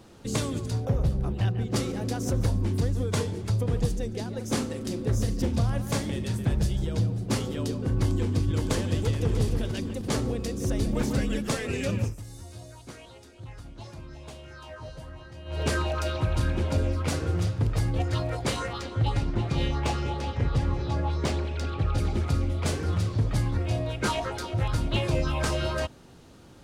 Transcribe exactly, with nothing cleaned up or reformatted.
I'm Nappy G, I got some funky friends with me from a distant galaxy that came to set your mind free. And it's that Geo, Neo, Neo, Neo, with the real collective going insane, whispering your craniums.